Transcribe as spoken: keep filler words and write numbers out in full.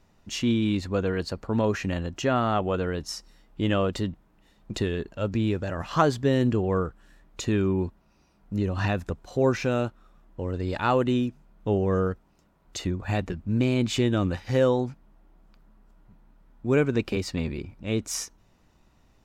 cheese, whether it's a promotion at a job, whether it's, you know, to to uh, be a better husband, or to, you know, have the Porsche or the Audi, or to have the mansion on the hill, whatever the case may be. It's